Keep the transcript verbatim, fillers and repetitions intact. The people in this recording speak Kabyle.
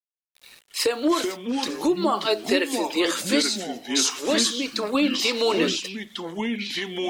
Tamurt tegguma ad terfed yexef-is seg wasmi tewwin timunent.